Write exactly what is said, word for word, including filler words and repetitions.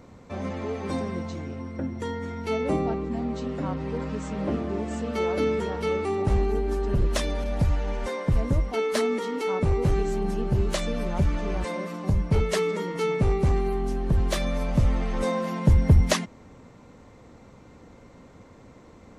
Hello Putnam जी, आपको किसी ने दिल से याद किया है? हेलो पटनम जी, आपको किसी ने दिल से याद किया है? फोन को उठा लीजिए।